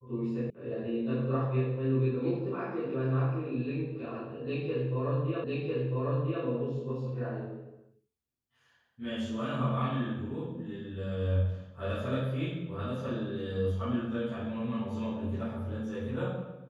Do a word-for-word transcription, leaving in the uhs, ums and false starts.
أتوبيس يعني ده اقتراح ج حلو جدًا، ممكن تبعت لي تبقى تبعت لي الlink عن link الحوارات ديّة link الحوارات ديّة وأبُص بصّة كده عليه. ماشي، وأنا هابقى عامل جروب لل هادخّلك فيه وهادخّل صحابي اللي قُلت لك عليهم اللي هم نظموا قبل كده حفلات زي كده،